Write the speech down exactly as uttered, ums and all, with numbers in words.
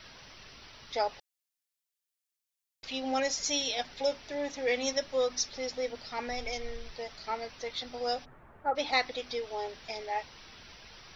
job. If you want to see a flip through through any of the books, please leave a comment in the comment section below. I'll be happy to do one, and uh,